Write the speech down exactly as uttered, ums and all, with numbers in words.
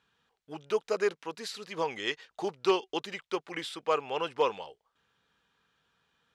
উদ্যোক্তাদের প্রতিশ্রুতিভঙ্গে ক্ষুব্ধ অতিরিক্ত পুলিশ সুপার মনোজ বর্মাও।